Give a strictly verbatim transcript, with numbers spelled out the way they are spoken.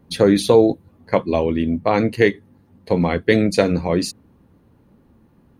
脆酥及榴槤班戟同埋冰鎮海鮮